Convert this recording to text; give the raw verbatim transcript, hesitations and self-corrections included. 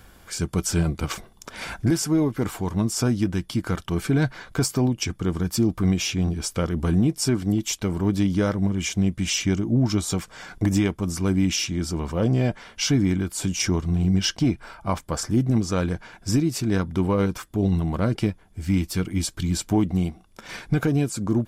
пациентов. Для своего перформанса «Едоки картофеля» Костолуччи превратил помещение старой больницы в нечто вроде ярмарочной пещеры ужасов, где под зловещие завывания шевелятся черные мешки, а в последнем зале зрители обдувают в полном мраке ветер из преисподней. Наконец, группа